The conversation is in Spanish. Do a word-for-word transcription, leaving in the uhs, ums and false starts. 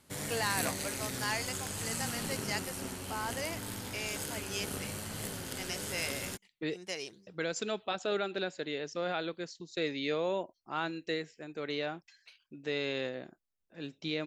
Claro, perdonarle completamente ya que su padre eh, fallece en ese Eh, interín. Pero eso no pasa durante la serie, eso es algo que sucedió antes, en teoría, de el tiempo